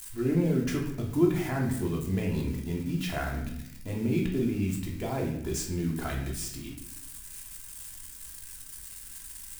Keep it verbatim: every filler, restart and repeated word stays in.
Bruno took a good handful of mane in each hand and made believe to guide this new kind of steed.